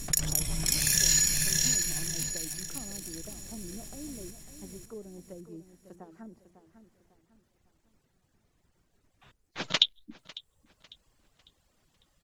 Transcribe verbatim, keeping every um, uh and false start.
You can't argue with that, can you? Not only has he scored on his debut for Southampton.